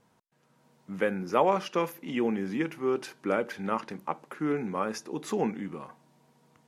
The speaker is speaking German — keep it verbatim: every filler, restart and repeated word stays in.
Wenn Sauerstoff ionisiert wird, bleibt nach dem Abkühlen meist Ozon über.